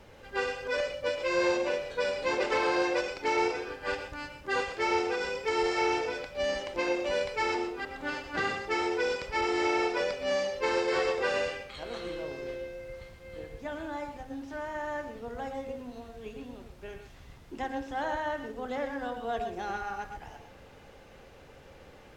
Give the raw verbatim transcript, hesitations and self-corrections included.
Dan sa mi bolero variata